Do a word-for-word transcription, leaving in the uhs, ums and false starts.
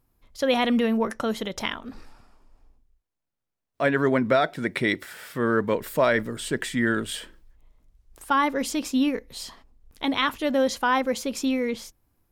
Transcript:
So they had him doing work closer to town. I never went back to the Cape for about five or six years. Five or six years. And after those five or six years,